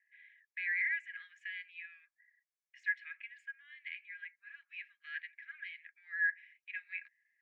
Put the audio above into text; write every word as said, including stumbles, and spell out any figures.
barriers, and all of a sudden you start talking to someone and you're like, wow, we have a lot in common, or you know, we